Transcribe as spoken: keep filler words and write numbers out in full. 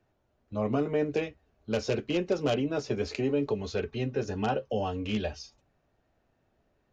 Normalmente, las serpientes marinas se describen como serpientes de mar o anguilas.